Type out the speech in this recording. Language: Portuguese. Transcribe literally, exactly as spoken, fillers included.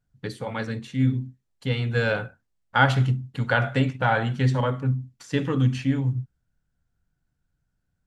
o pessoal mais antigo, que ainda acha que, que o cara tem que estar ali, que ele só vai pro- ser produtivo.